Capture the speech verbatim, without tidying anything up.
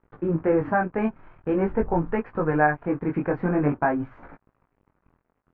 interesante en este contexto de la gentrificación en el país.